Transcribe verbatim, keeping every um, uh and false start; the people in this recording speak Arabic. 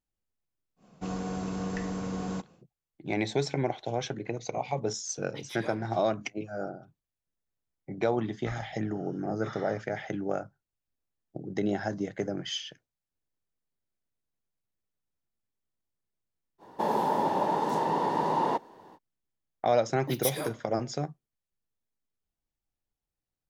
يعني سويسرا ما رحتهاش قبل كده بصراحة، بس آه، سمعت احكي. عنها اه ان هي الجو اللي فيها حلو والمناظر الطبيعية فيها حلوة، والدنيا هادية كده مش. اه لا، أصل انا كنت احكي رحت اه. فرنسا.